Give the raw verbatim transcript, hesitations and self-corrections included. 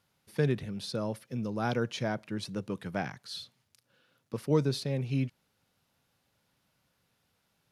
defended himself in the latter chapters of the book of Acts. Before the Sanhedrin,